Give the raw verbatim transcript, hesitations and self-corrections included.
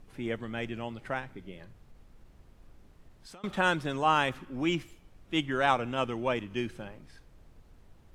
if he ever made it on the track again. Sometimes in life, we figure out another way to do things.